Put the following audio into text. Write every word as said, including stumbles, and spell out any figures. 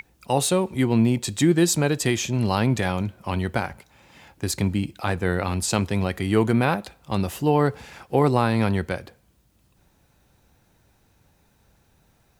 Also, you will need to do this meditation lying down on your back. This can be either on something like a yoga mat, on the floor, or lying on your bed.